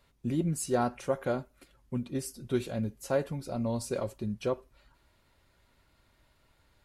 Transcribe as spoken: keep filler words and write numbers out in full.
Lebensjahr Trucker und ist durch eine Zeitungsannonce auf den Job